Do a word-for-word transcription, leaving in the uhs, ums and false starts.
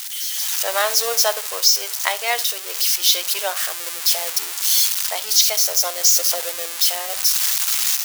به من زل زد و پرسید اگر تو یک ویژگی را حمل می‌کردی و هیچ کس از آن استفاده نمی‌کرد